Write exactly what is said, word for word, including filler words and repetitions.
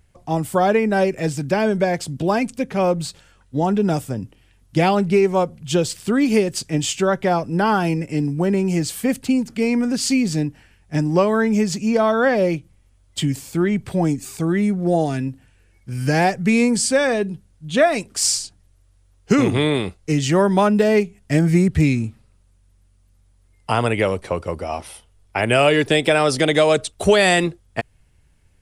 on Friday night as the Diamondbacks blanked the Cubs one to nothing. Gallen gave up just three hits and struck out nine in winning his fifteenth game of the season and lowering his E R A to three point three one. That being said, Jenks, who mm-hmm. is your Monday M V P? I'm going to go with Coco Gauff. I know you're thinking I was going to go with Quinn.